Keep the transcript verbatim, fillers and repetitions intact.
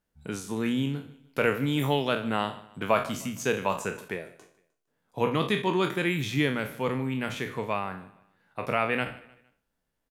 Zlín, prvního ledna dva tisíce dvacet pět. Hodnoty, podle kterých žijeme, formují naše chování. A právě na